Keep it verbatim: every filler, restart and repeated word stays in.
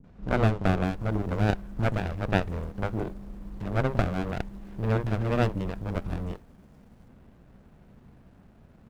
ก็ลองต่อรองมาดูแต่ว่าถ้าแบบถ้าแบบหนึ่งก็คือถามว่าต้องต่อรองแหละไม่งั้นทำไม่ได้จริงอ่ะต้องแบบทางนี้